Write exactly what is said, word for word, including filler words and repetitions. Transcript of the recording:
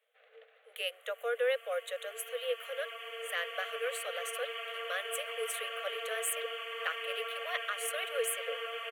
গেংটকৰ দৰে পৰ্যটনস্থলী এখনত যান-বাহনৰ চলাচল কিমান যে সুশৃংখলিত আছিল তাকে দেখি মই আচৰিত হৈছিলোঁ।